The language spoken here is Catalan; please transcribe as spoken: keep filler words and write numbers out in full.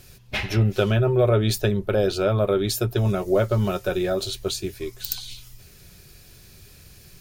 Juntament amb la revista impresa, la revista té una web amb materials específics.